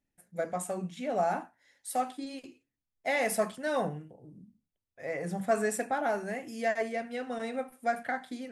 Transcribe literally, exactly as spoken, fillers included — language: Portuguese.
vai passar o dia lá. Só que, é, só que não. É, eles vão fazer separado, né? E aí a minha mãe vai, vai ficar aqui,